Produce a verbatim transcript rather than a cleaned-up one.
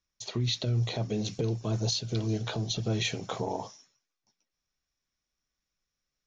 Three stone cabins built by the Civilian Conservation Corps.